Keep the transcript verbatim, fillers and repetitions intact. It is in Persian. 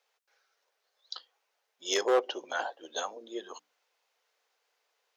یه بار تو محدودمون یه دختر